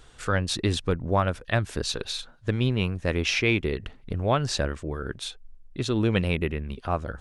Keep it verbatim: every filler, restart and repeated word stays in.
Inference is but one of emphasis. The meaning that is shaded in one set of words is illuminated in the other.